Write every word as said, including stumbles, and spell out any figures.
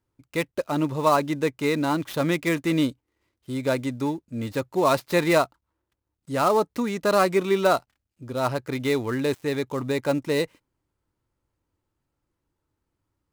ಕೆಟ್ಟ್ ಅನುಭವ ಆಗಿದ್ದಕ್ಕೆ ನಾನ್ ಕ್ಷಮೆ ಕೇಳ್ತೀನಿ. ಹೀಗಾಗಿದ್ದು ನಿಜಕ್ಕೂ ಆಶ್ಚರ್ಯ. ಯಾವತ್ತೂ ಈ ಥರ ಆಗಿರ್ಲಿಲ್ಲ. ಗ್ರಾಹಕ್ರಿಗೆ ಒಳ್ಳೆ ಸೇವೆ ಕೊಡ್ಬೇಕಂತ್ಲೇ